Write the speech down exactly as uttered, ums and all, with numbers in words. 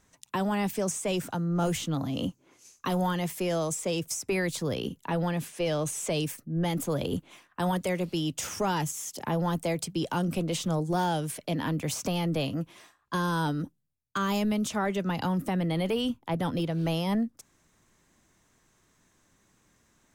I want to feel safe emotionally. I want to feel safe spiritually. I want to feel safe mentally. I want there to be trust. I want there to be unconditional love and understanding. Um, I am in charge of my own femininity. I don't need a man